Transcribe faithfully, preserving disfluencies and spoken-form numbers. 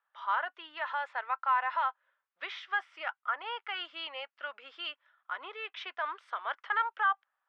भारतीयः सर्वकारः विश्वस्य अनेकैः नेतृभिः अनिरीक्षितं समर्थनं प्राप्त।